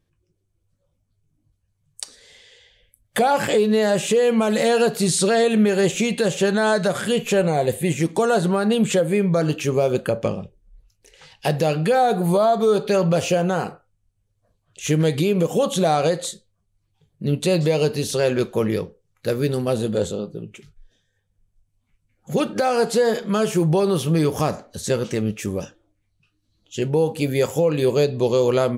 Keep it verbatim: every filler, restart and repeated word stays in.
כך עיני השם על ארץ ישראל מראשית השנה עד אחרית שנה, לפי שכל הזמנים שווים בה לתשובה וכפרה. הדרגה הגבוהה ביותר בשנה שמגיעים בחוץ לארץ נמצאת בארץ ישראל בכל יום. תבינו מה זה בעשרת ימי תשובה. חוץ לארץ זה משהו בונוס מיוחד, עשרת ימי תשובה, שבו כביכול יורד בורא עולם